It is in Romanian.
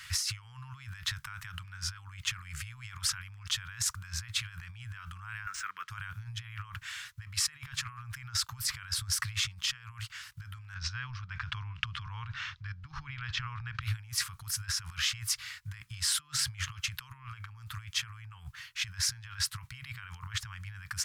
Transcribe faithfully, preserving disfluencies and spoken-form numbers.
Sionului de cetatea Dumnezeului celui viu, Ierusalimul ceresc, de zecile de mii, de adunarea în sărbătoarea îngerilor, de biserica celor întâi născuți care sunt scriși în ceruri, de Dumnezeu, judecătorul tuturor, de duhurile celor neprihăniți făcuți de săvârșiți, de Iisus, mijlocitorul legământului celui nou și de sângele stropirii care vorbește mai bine decât